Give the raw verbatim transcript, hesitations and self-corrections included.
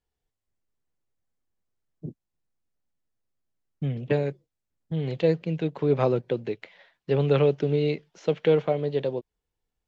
হুম এটা হুম এটা কিন্তু খুবই ভালো একটা উদ্যোগ। যেমন ধরো তুমি সফটওয়্যার ফার্মে যেটা বল